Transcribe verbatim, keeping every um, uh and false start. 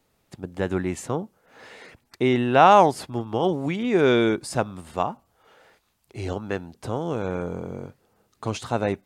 d'adolescent. Et là, en ce moment, oui, euh, ça me va. Et en même temps, euh, quand je travaille